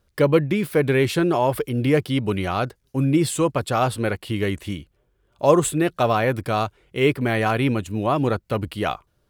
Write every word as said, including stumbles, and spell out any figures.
Kabaddi federation of India کی بنیاد انیس سو پچاس میں رکھی گئی تھی اور اس نے قواعد کا ایک معیاری مجموعہ مرتب کیا۔